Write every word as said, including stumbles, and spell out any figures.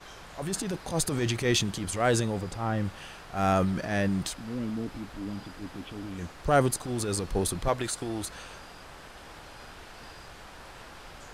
Obviously, the cost of education keeps rising over time, um, and more and more people want to put their children in private schools as opposed to public schools.